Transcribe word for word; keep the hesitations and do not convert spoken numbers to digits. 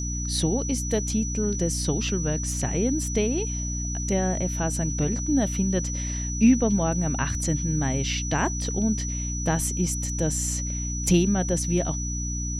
So ist der Titel des Social Work Science Day der F H Sankt Pölten. Er findet übermorgen am achtzehnten Mai statt und das ist das Thema, das wir auch